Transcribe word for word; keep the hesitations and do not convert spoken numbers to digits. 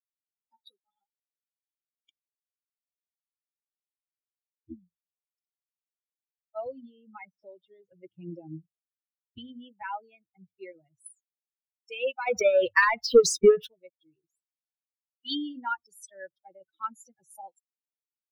áp dụng khoa học. O ye, my soldiers of the kingdom, be ye valiant and fearless. Day by day add to your spiritual victories. Be ye not disturbed by the constant assaults